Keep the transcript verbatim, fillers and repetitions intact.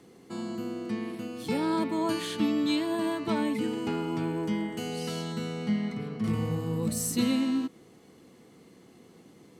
Я больше не боюсь осень.